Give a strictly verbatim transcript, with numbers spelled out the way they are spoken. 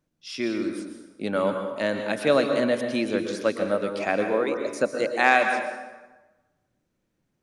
shoes, you know, and I feel like N F Ts are just like another category, except it adds